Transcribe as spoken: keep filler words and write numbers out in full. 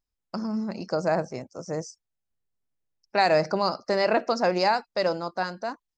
y cosas así. Entonces, claro, es como tener responsabilidad, pero no tanta,